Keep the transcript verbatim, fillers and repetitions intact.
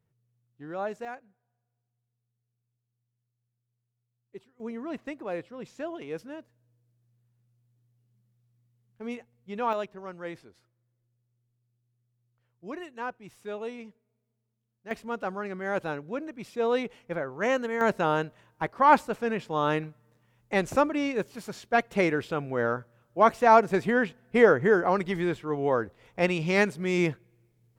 You realize that? It's, when you really think about it, it's really silly, isn't it? I mean, you know I like to run races. Wouldn't it not be silly? Next month I'm running a marathon. Wouldn't it be silly if I ran the marathon, I crossed the finish line, and somebody that's just a spectator somewhere walks out and says, Here's, here, here, I want to give you this reward. And he hands me